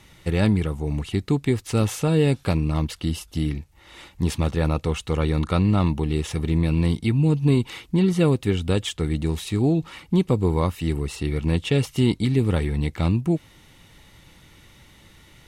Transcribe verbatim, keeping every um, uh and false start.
Рямировому хиту певца Сая «Каннамский стиль». Несмотря на то, что район Каннам более современный и модный, нельзя утверждать, что видел Сеул, не побывав в его северной части или в районе Канбу.